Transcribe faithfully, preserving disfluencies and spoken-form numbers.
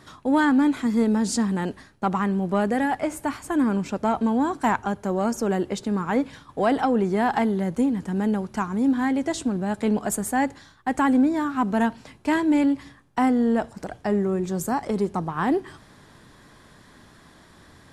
ومنحه مجانا. طبعا مبادرة استحسنها نشطاء مواقع التواصل الاجتماعي والأولياء الذين تمنوا تعميمها لتشمل باقي المؤسسات التعليمية عبر كامل القطر الجزائري. طبعا